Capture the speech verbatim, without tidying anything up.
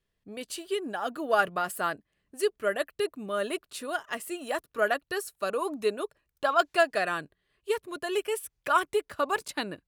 مےٚ چھ یہ ناگوار باسان ز پروڈکٹٕکۍ مٲلک چھ اسہ یتھ پروڈکٹس فروغ دنُک توقع کران یتھ متعلق اسہ کانٛہہ تہ خبر چھنہٕ۔